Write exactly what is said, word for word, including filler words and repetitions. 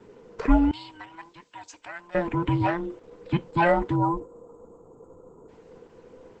พรุ่งนี้มันวันหยุดราชการนะรู้หรือยังหยุดยาวดู